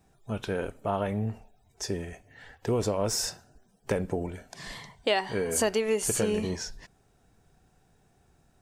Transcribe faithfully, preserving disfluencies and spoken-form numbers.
måtte bare ringe til, det var så også Dan Bolig. Ja, øh, så det vil sige,